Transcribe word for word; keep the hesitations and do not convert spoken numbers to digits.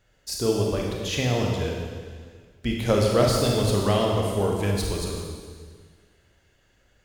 still would like to challenge it, because wrestling was around before Vince was